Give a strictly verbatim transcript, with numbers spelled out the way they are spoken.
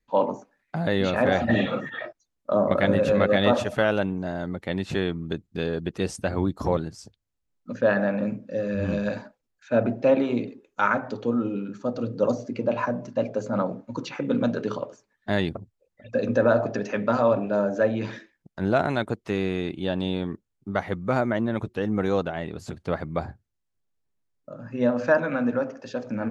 خالص. مش ايوه عارف فاهم. ليه. اه ما كانتش ما آه، كانتش طب فعلا، ما كانتش بت بتستهويك خالص. فعلا. مم. آه، فبالتالي قعدت طول فترة دراستي كده لحد تالتة ثانوي ما كنتش أحب المادة دي خالص. ايوه. انت انت بقى كنت بتحبها ولا زي؟ لا انا كنت يعني بحبها، مع ان انا كنت علم رياضة عادي، بس كنت بحبها. هي فعلا انا دلوقتي اكتشفت ان